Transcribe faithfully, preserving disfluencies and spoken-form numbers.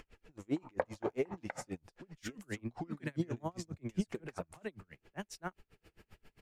Wege, die so ähnlich sind. With your green, you can have your lawn looking as good as a putting green. That's not